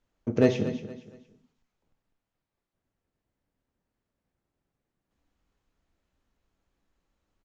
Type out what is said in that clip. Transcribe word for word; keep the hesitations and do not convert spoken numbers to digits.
El precio.